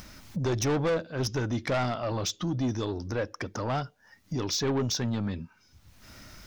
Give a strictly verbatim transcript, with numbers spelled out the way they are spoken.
De jove es dedicà a l'estudi del dret català i al seu ensenyament.